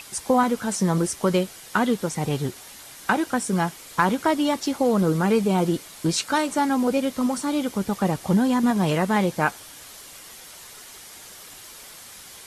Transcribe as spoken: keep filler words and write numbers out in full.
スコ・アルカスの息子であるとされる。アルカスがアルカディア地方の生まれであり、牛飼い座のモデルともされることからこの山が選ばれた。